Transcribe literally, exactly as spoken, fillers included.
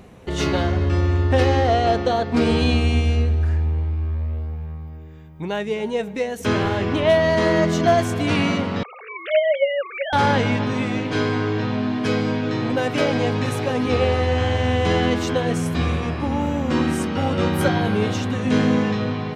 Этот миг, мгновение в бесконечности. А и ты, мгновение в бесконечности. Пусть сбудутся мечты.